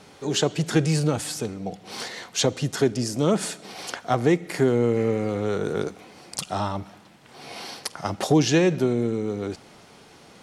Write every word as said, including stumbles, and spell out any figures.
au chapitre dix-neuf seulement. Au chapitre dix-neuf, avec euh, un, un projet de